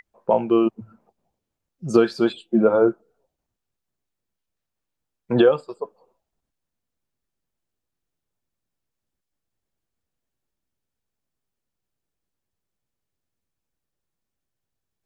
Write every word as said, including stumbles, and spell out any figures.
Bumble, solche, solche Spiele halt. Ja, ist das auch.